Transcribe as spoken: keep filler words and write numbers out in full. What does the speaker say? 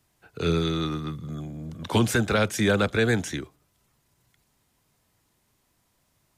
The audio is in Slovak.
koncentrácia na prevenciu.